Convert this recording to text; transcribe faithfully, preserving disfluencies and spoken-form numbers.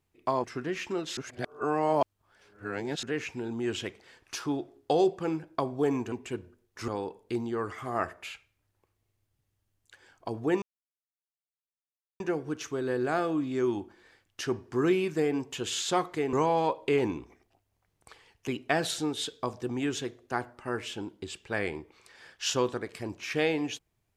of traditional traditional music to open a window to draw in your heart. A window which will allow you to breathe in, to suck in, draw in the essence of the music that person is playing, so that it can change